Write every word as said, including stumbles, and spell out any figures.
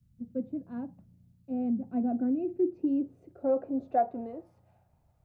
switch it up. And I got Garnier Fructis Curl Construct Mousse.